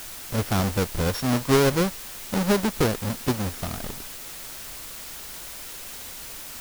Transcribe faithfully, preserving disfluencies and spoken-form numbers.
They found her person agreeable, and her deportment dignified.